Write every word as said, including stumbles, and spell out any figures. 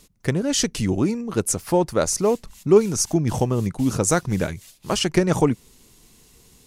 כנראה שכיורים, רצפות ואסלות לא ינסקו מחומר ניקוי חזק מדי, מה שכן יכול